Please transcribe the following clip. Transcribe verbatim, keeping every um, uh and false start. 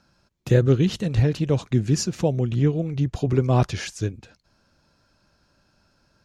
Der Bericht enthält jedoch gewisse Formulierungen, die problematisch sind.